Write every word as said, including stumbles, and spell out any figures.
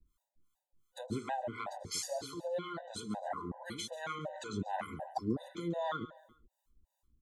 Doesn't matter how successful they are, doesn't matter how rich they are, doesn't matter how great they are.